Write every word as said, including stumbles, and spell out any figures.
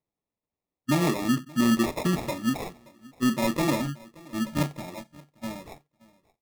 Maryland named its two sons, Abe Gordon and Abdallah Harris.